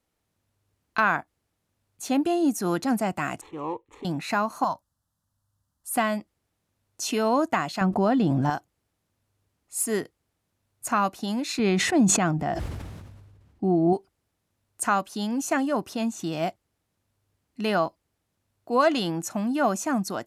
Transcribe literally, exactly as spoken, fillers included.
二，前边一组正在打球，请稍后。三，球打上果岭了。四，草坪是顺向的。五，草坪向右偏斜。六，果岭从右向左